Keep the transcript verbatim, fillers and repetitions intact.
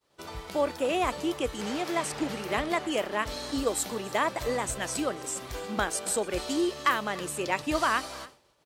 Porque he aquí que tinieblas cubrirán la tierra y oscuridad las naciones, mas sobre ti amanecerá Jehová